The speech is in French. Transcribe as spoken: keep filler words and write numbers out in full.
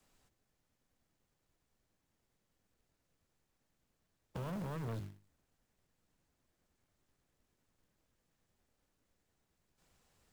Ouais, ouais, mais-